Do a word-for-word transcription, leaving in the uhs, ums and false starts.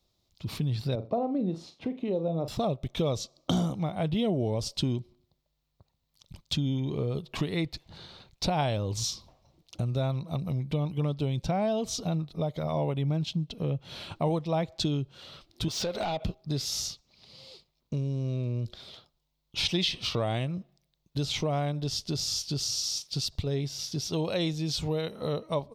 to finish that. But I mean, it's trickier than I thought, because my idea was to to uh, create tiles. And then I'm, I'm gonna doing tiles, and like I already mentioned, uh, I would like to to set up this um, Schlich shrine, this shrine, this this this this place, this oasis where uh, of